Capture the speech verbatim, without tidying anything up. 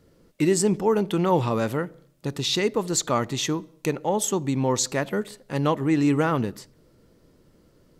It is important to know, however, that the shape of the scar tissue can also be more scattered and not really rounded.